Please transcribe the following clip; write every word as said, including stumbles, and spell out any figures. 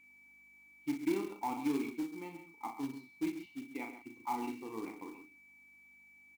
He built audio equipment upon which he kept his early solo recordings.